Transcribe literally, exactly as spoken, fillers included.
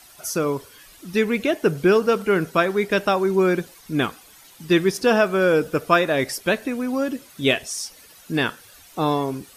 So, did we get the build-up during fight week I thought we would? No. Did we still have a, the fight I expected we would? Yes. Now, um,